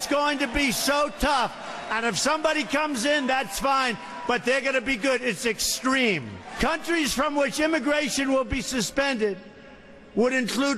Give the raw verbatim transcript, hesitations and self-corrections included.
It's going to be so tough, and if somebody comes in, that's fine, but they're going to be good. It's extreme. Countries from which immigration will be suspended would include